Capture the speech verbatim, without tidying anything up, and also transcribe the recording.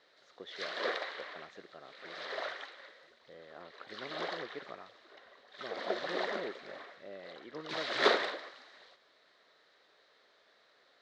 少しは話せるかなというふうに思います。えー、あ、車の話もいけるかな。まあ、いろいろですね、えー、いろんな